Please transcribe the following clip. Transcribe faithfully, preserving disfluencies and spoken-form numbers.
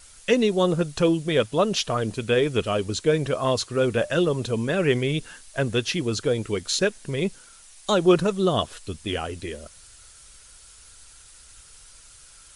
Anyone had told me at lunchtime today that I was going to ask Rhoda Ellam to marry me, and that she was going to accept me, I would have laughed at the idea.